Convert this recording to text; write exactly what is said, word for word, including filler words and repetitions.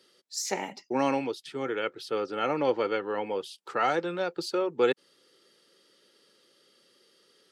Sad. We're on almost two hundred episodes, and I don't know if I've ever almost cried in an episode, but it